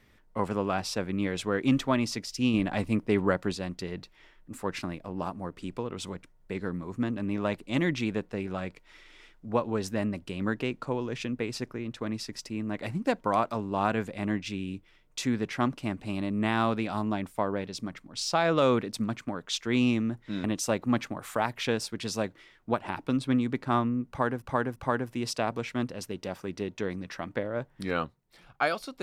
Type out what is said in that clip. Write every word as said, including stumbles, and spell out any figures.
over the last seven years, where in twenty sixteen, I think they represented, unfortunately, a lot more people. It was a much bigger movement, and the like energy that they like, what was then the Gamergate coalition basically in twenty sixteen, like I think that brought a lot of energy to the Trump campaign. And now the online far right is much more siloed, it's much more extreme, mm. and it's like much more fractious, which is like what happens when you become part of part of part of the establishment, as they definitely did during the Trump era. Yeah. I also think